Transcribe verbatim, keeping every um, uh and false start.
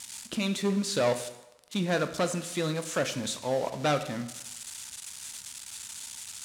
came to himself, he had a pleasant feeling of freshness all about him.